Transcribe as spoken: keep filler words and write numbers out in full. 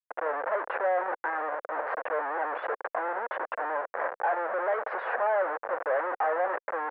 join Patreon and also join membership on the YouTube channel. And the latest trial we're covering, ironically,